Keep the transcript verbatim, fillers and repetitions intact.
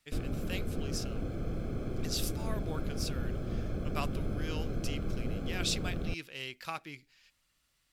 and thankfully so, is far more concerned about the real deep cleaning. Yeah, she might leave a copy